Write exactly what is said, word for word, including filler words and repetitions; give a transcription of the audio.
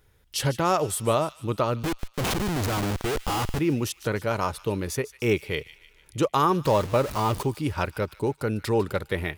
چھٹا عصبہ متعدد بصری نظاموں کے آخری مشترکہ راستوں میں سے ایک ہے جو عام طور پر آنکھوں کی حرکت کو کنٹرول کرتے ہیں۔